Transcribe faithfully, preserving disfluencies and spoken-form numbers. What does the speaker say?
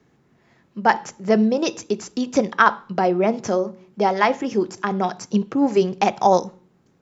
but the minute it's eaten up by rental their livelihoods are not improving at all